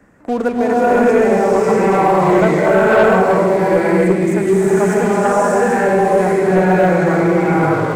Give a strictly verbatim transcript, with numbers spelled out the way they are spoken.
കൂടുതൽ പേരെ